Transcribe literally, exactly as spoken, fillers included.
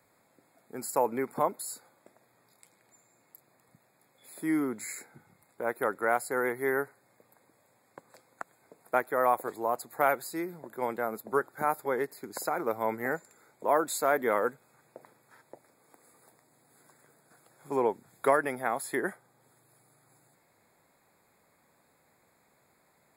Installed new pumps. Huge backyard grass area here. Backyard offers lots of privacy. We're going down this brick pathway to the side of the home here. Large side yard. A little gardening house here.